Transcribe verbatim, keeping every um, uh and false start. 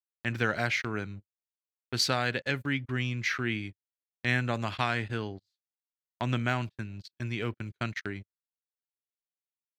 and their Asherim, beside every green tree, and on the high hills, on the mountains in the open country.